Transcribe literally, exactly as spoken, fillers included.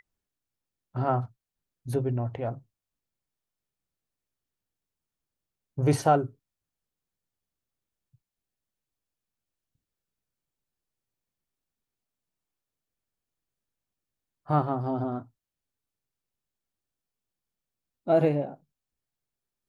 हाँ, जुबिन नौटियाल। विशाल। हाँ हाँ हाँ हाँ। अरे यार,